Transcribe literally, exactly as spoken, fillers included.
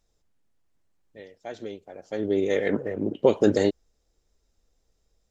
É, faz bem, cara, faz bem. É, é muito importante a gente